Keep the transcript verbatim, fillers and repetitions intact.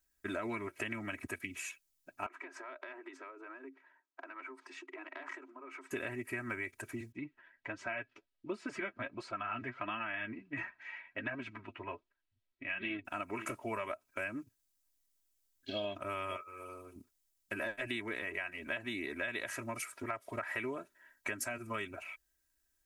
الاول والتاني وما نكتفيش. على فكره سواء اهلي سواء زمالك، انا ما شفتش يعني اخر مره شفت الاهلي فيها ما بيكتفيش دي كان ساعه. بص سيبك، بص انا عندي قناعه يعني انها مش بالبطولات. يعني انا بقول ككوره بقى، فاهم؟ اه. آه الاهلي وقع، يعني الاهلي الاهلي اخر مره شفته بيلعب كوره حلوه كان ساعه فايلر.